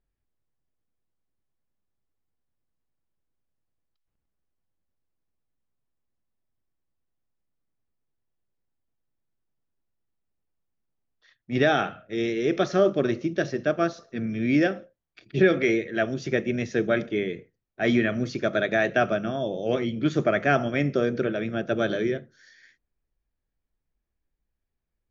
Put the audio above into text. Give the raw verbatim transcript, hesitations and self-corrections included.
Mirá, eh, he pasado por distintas etapas en mi vida. Creo que la música tiene eso igual que hay una música para cada etapa, ¿no? O incluso para cada momento dentro de la misma etapa de la vida.